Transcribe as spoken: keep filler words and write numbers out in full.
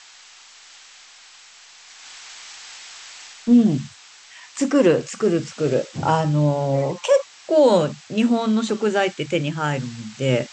うん。作る、作る、作る。あのー結構日本の食材って手に入るんで、